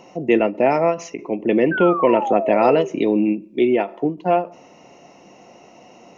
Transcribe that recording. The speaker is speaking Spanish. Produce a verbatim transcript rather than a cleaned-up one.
delantera se complementó con las laterales y un mediapunta